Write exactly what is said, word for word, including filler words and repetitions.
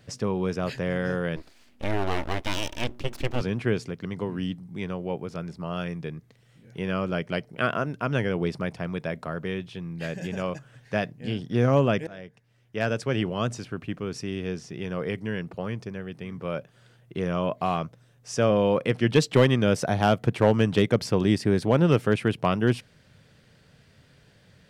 still was out there, and you know, like, like it, it piques people's interest. Like, let me go read, you know, what was on his mind, and yeah. you know, like like I, I'm I'm not gonna waste my time with that garbage and that you know that yeah. you, you know like yeah. like yeah, that's what he wants is for people to see his you know ignorant point and everything, but you know um. So if you're just joining us, I have Patrolman Jacob Solis, who is one of the first responders